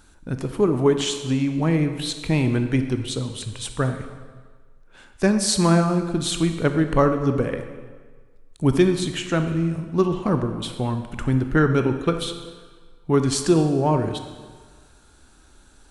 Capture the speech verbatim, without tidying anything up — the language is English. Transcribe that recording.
at the foot of which the waves came and beat themselves into spray. Thence my eye could sweep every part of the bay. Within its extremity a little harbor was formed between the pyramidal cliffs, where the still waters